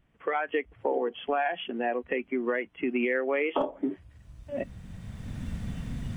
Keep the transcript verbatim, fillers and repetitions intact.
project forward slash, and that'll take you right to the airways. Okay.